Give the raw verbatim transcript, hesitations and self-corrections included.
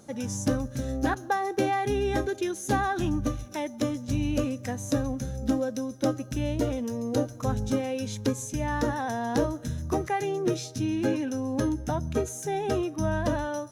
Tradição na barbearia do tio Salim é dedicação do adulto ao pequeno. O corte é especial, com carinho e estilo, um toque sem igual.